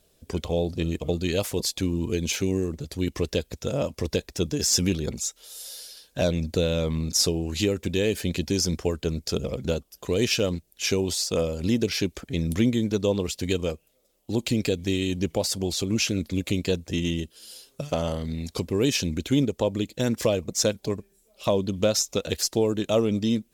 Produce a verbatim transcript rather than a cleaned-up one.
put all the all the efforts to ensure that we protect uh, protect the civilians. And um, so here today, I think it is important uh, that Croatia shows uh, leadership in bringing the donors together, looking at the, the possible solution, looking at the um, cooperation between the public and private sector, how to best explore the R and D